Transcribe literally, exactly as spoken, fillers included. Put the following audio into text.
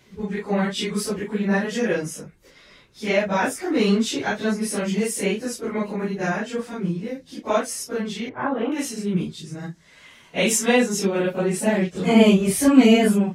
publicou um artigo sobre culinária de herança, que é basicamente a transmissão de receitas por uma comunidade ou família que pode se expandir além desses limites, né? É isso mesmo, Silvana? Falei certo? É isso mesmo.